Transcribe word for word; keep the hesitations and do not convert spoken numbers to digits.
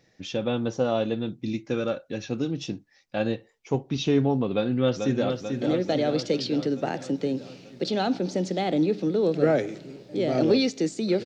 Ya ben mesela ailemle birlikte bera- yaşadığım için yani çok bir şeyim olmadı. Ben üniversitede üniversitede And everybody always takes you into the box and think, but you know, I'm from Cincinnati and you're from Louisville. Right. Yeah, and we used to see your